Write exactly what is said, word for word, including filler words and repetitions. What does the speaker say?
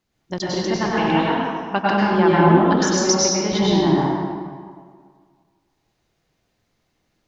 Després de la guerra, va canviar molt el seu aspecte general.